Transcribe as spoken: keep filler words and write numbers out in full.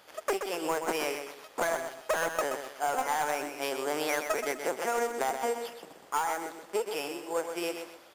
Thinking with the express purpose of having a linear predictive coding message, I am speaking with the